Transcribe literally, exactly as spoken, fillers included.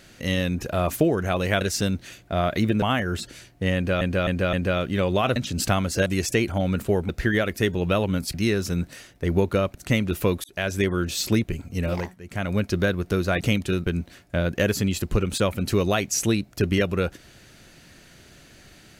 and uh, Ford, how they had us in, uh, even Myers, and uh, and uh, and, uh, and uh, you know, a lot of mentions. Thomas had the estate home and for the periodic table of elements ideas, and they woke up, came to folks as they were sleeping. You know, yeah. they, they kind of went to bed with those. I came to, and uh, Edison used to put himself into a light sleep to be able to